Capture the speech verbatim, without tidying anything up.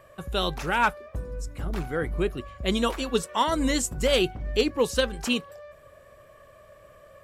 N F L draft is coming very quickly. And you know, it was on this day, April seventeenth,